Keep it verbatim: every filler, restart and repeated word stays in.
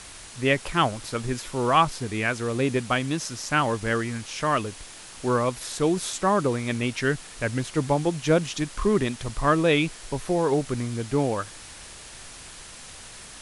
The accounts of his ferocity as related by Missus Sowerberry and Charlotte were of so startling a nature that Mister Bumble judged it prudent to parley before opening the door.